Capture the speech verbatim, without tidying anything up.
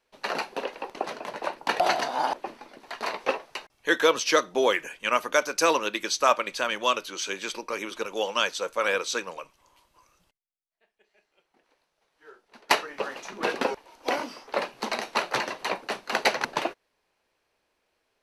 Here comes Chuck Boyd. You know, I forgot to tell him that he could stop anytime he wanted to, so he just looked like he was going to go all night, so I finally had to signal him.